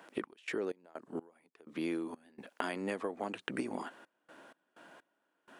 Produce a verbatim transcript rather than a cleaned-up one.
It was surely not right of you, and I never wanted to be one.